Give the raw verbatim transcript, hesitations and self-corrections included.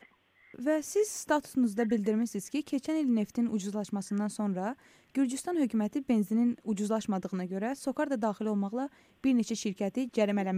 Və siz statusunuzda bildirmişsiniz ki, keçən il neftin ucuzlaşmasından sonra Gürcüstan hökuməti benzinin ucuzlaşmadığına görə SOCAR da daxil olmaqla bir neçə şirkəti cərimələmişdir.